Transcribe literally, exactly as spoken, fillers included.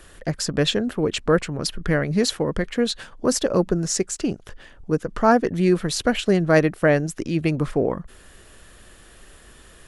exhibition, for which Bertram was preparing his four pictures, was to open the sixteenth, with a private view for specially invited friends the evening before.